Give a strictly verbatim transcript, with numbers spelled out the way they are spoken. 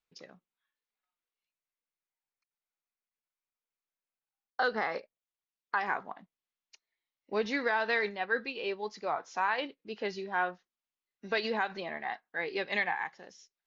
too. Okay, I have one. Would you rather never be able to go outside because you have, but you have the internet, right? You have internet access,